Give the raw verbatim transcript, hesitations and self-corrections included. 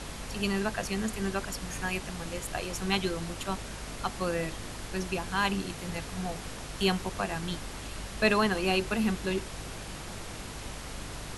Si tienes vacaciones, tienes vacaciones, nadie te molesta y eso me ayudó mucho a poder pues viajar y, y tener como tiempo para mí. Pero bueno, y ahí por ejemplo